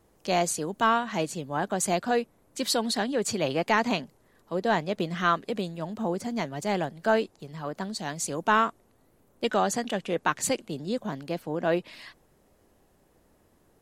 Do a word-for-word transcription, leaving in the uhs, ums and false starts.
嘅小巴係前往一個社區接送想要撤離嘅家庭，好多人一邊喊一邊擁抱親人或者係鄰居，然後登上小巴。一個身着住白色連衣裙嘅婦女